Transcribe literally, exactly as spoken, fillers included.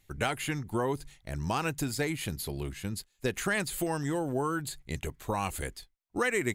production, growth, and monetization solutions that transform your words into profit. Ready to